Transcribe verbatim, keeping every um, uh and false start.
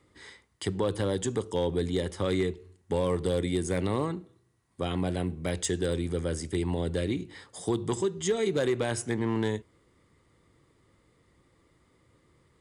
که با توجه به قابلیت‌های بارداری زنان و عملاً بچه داری و وظیفه مادری خود به خود جایی برای بحث نمیمونه.